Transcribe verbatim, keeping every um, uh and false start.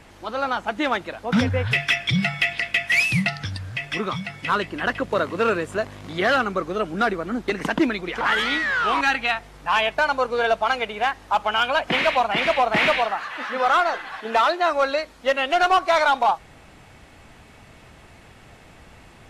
முதல்ல நான் சத்தியம் வாங்கிக்கிறேன். Okay take it. முருகா, நாளைக்கு நடக்க போற குதிரை ரேஸ்ல ஏழாம் நம்பர் குதிரை முன்னாடி வரணும், எனக்கு சத்தியம் பண்ணி குடியா. போங்க இருக்க, நான் எட்டாம் நம்பர் குதிரையில பணம் கட்டிக்கிறேன். அப்ப நாங்களா எங்க போறதா எங்க போறதா எங்க போறதா? இவரான இந்த அழிஞ்சாங்கொல்லு என்ன என்னென்னமோ கேக்குறான்பா.